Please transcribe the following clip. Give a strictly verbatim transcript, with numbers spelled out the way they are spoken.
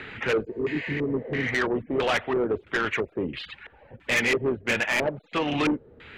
because every time we come here, we feel like we're at a spiritual feast. And it has been absolute